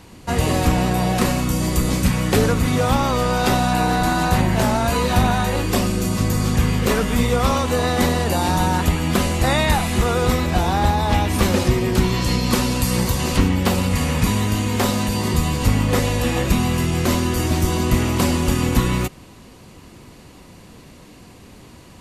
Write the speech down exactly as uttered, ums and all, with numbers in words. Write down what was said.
It'll be alright. It'll be all that I ever asked of you.